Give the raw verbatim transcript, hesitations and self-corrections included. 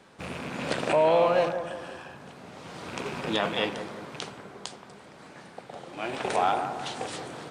โอ้ยยามเองไม้ขวา